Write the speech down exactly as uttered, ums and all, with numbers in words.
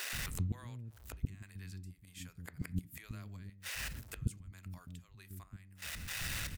of the world. But again, it is a T V show. They're going to make you feel that way. Those women are totally fine